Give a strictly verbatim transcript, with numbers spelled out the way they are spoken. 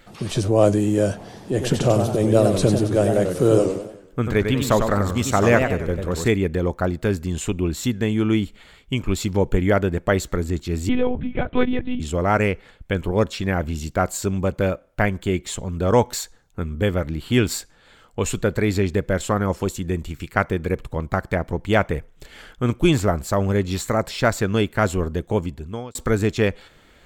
Which is why the, uh, the extra time is being done in terms of going back further. Între timp s-au transmis alerte pentru o serie de localități din sudul Sydneyului, inclusiv o perioadă de paisprezece zile obligatorie de izolare pentru oricine a vizitat sâmbătă Pancakes on the Rocks în Beverly Hills. o sută treizeci de persoane au fost identificate drept contacte apropiate. În Queensland s-au înregistrat șase noi cazuri de covid nouăsprezece,